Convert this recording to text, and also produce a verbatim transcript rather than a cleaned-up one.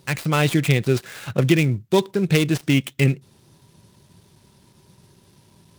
maximize your chances of getting booked and paid to speak in